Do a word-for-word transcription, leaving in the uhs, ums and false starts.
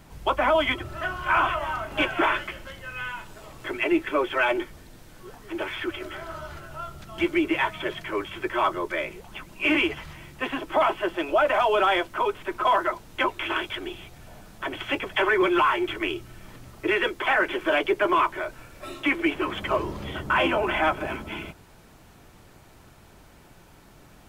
What the hell are you doing? Ah, get back! Come any closer and... and I'll shoot him. Give me the access codes to the cargo bay. You idiot! This is processing. Why the hell would I have codes to cargo? Don't lie to me. I'm sick of everyone lying to me. It is imperative that I get the marker. Give me those codes. I don't have them.